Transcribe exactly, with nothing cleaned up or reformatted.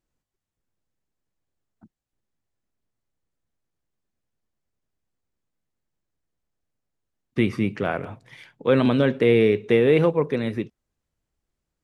Sí, sí, claro. Bueno, Manuel, te, te dejo porque necesito